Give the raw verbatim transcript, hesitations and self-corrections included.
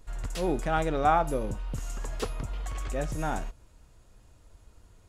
Oh, can I get a lob though? Guess not.